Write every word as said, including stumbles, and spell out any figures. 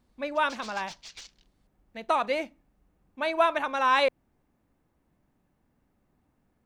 ไม่ว่างไปทำอะไรไหนตอบดิไม่ว่างไปทำอะไร